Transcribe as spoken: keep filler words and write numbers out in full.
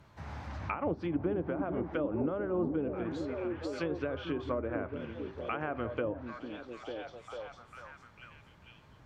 I don't see the benefit. I haven't felt none of those benefits since that shit started happening. I haven't felt